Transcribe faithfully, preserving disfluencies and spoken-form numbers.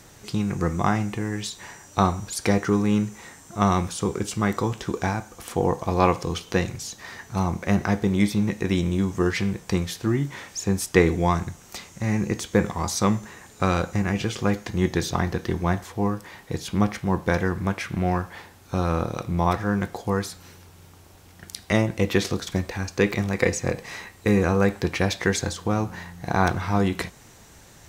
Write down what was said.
reminders, um, scheduling. Um, so it's my go-to app for a lot of those things. Um, and I've been using the new version Things three since day one, and it's been awesome. Uh, and I just like the new design that they went for. It's much more better, much more uh, modern, of course. And it just looks fantastic. And like I said, I like the gestures as well, and how you can